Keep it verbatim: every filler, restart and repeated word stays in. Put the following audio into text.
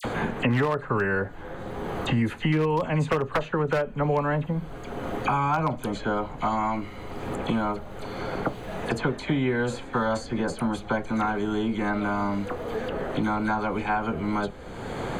in your career, do you feel any sort of pressure with that number one ranking? Uh, I don't think so. Um, you know, it took two years for us to get some respect in the Ivy League, and um, you know, now that we have it, we might